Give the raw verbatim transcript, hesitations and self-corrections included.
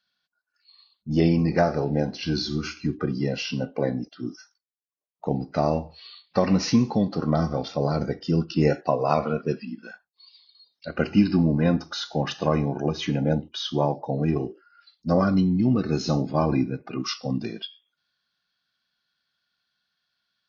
E é inegavelmente Jesus que o preenche na plenitude. Como tal, torna-se incontornável falar daquele que é a palavra da vida. A partir do momento que se constrói um relacionamento pessoal com ele, não há nenhuma razão válida para o esconder.